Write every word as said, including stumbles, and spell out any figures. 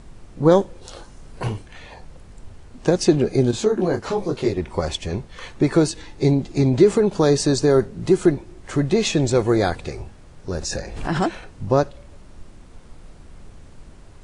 Well, that's in, in a certain way a complicated question, because in, in different places there are different traditions of reacting, let's say. Uh-huh. But